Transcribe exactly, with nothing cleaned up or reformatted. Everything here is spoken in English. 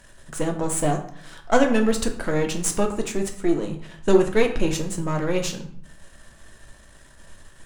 Example set. Other members took courage and spoke the truth freely, though with great patience and moderation.